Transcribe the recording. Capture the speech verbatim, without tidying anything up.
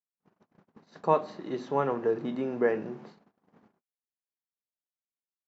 Scott's is one of the leading brands